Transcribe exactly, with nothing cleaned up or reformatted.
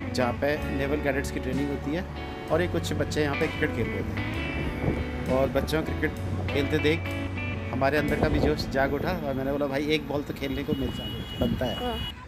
जहाँ पे naval cadets की ट्रेनिंग होती है और ये कुछ बच्चे यहाँ पे क्रिकेट खेल रहे थे और बच्चों क्रिकेट खेलते देख हमारे अंदर का भी जोश जाग उठा और मैंने बोला भाई एक बॉल तो खेलने को मिल बनता है।